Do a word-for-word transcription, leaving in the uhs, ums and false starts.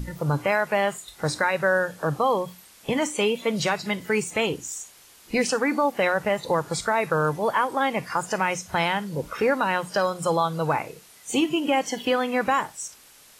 and from a therapist, prescriber, or both in a safe and judgment-free space. Your Cerebral therapist or prescriber will outline a customized plan with clear milestones along the way, so you can get to feeling your best.